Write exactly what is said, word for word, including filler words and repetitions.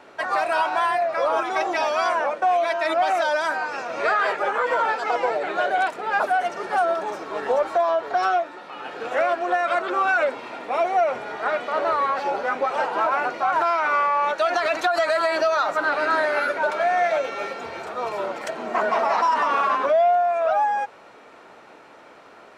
Ceraman, kamu kacau. Jangan cari pasal lah. Potong, potong. Jangan mulakan dulu eh. Baru. Eh, tanah. Yang buat kacau. Tanah. Itu tak kacau jaga-jaga itu. Sana-sana.